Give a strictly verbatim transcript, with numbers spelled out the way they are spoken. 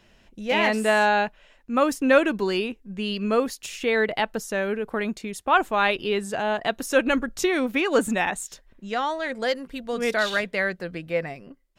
Yes. And uh, most notably, the most shared episode, according to Spotify, is uh, episode number two, Vila's Nest. Y'all are letting people Which... start right there at the beginning.